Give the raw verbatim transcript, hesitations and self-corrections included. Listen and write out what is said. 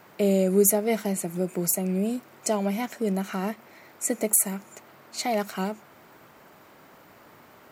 Et vous avez réservé pour cinq nuits จองไว้ห้าคืนนะคะ C'est exact ใช่แล้วครับ